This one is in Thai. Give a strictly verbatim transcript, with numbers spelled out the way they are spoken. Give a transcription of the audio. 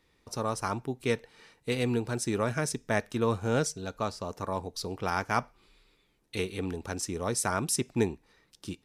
สทรสามภูเก็ต เอ เอ็ม หนึ่งพันสี่ร้อยห้าสิบแปด กิโลเฮิรตซ์แล้วก็สทรหกสงขลาครับ เอ เอ็ม หนึ่งพันสี่ร้อยสามสิบเอ็ด กิ